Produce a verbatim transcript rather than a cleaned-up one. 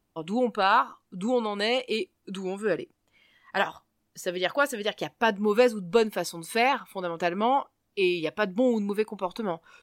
d'où on part, d'où on en est et d'où on veut aller. Alors, ça veut dire quoi ? Ça veut dire qu'il n'y a pas de mauvaise ou de bonne façon de faire, fondamentalement, et il n'y a pas de bon ou de mauvais comportement.